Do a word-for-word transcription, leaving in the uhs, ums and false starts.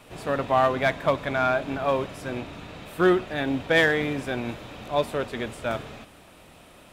sort of bar. We got coconut and oats and fruit and berries and all sorts of good stuff.